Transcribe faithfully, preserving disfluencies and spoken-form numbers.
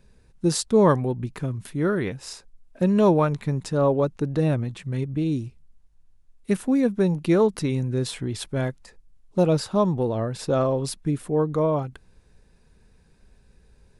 The storm will become furious, and no one can tell what the damage may be. If we have been guilty in this respect, let us humble ourselves before God.